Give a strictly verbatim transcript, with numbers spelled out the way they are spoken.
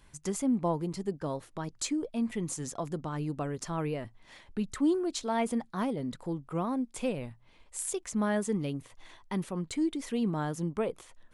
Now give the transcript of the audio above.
disembark into the Gulf by two entrances of the Bayou Barataria, between which lies an island called Grande Terre, six miles in length and from two to three miles in breadth,